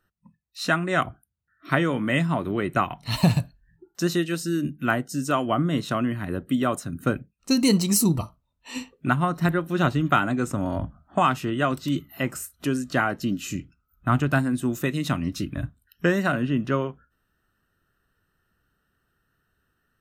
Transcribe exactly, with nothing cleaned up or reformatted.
香料，还有美好的味道，这些就是来制造完美小女孩的必要成分。这是炼金术吧？然后他就不小心把那个什么化学药剂 X 就是加了进去，然后就诞生出飞天小女警了。飞天小女警就